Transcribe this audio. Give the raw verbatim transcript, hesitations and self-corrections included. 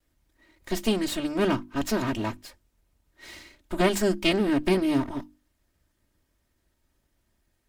Kristine Sølling Møller har tilrettelagt. Du kan altid genhøre den her og